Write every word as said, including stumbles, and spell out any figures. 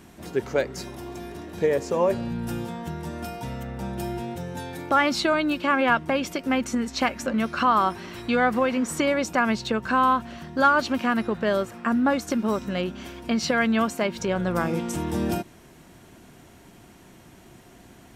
to the correct P S I. By ensuring you carry out basic maintenance checks on your car, you are avoiding serious damage to your car, large mechanical bills, and most importantly, ensuring your safety on the roads.